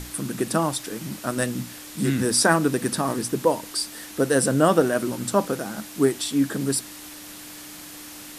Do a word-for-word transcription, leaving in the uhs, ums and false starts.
from the guitar string, and then you, mm. the sound of the guitar is the box. But there's another level on top of that, which you can res-